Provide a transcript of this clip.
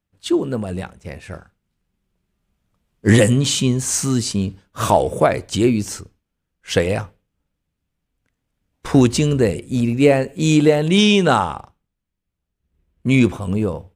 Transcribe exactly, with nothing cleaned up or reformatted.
就那么两件事儿。人心私心好坏结于此，谁呀、啊？普京的伊莲伊莲丽娜女朋友